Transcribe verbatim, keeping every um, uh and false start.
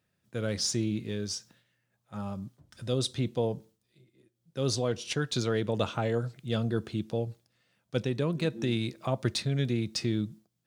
that I see is um, those people, those large churches are able to hire younger people, but they don't get the opportunity to